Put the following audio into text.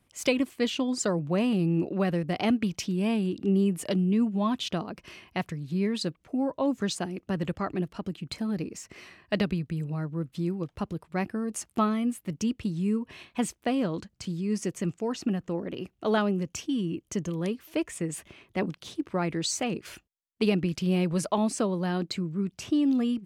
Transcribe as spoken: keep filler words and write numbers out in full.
State officials are weighing whether the M B T A needs a new watchdog after years of poor oversight by the Department of Public Utilities. A W B U R review of public records finds the D P U has failed to use its enforcement authority, allowing the T to delay fixes that would keep riders safe. The M B T A was also allowed to routinely